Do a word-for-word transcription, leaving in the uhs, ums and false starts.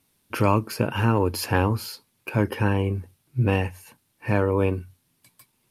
Drugs at Howard's house: cocaine, meth, heroin.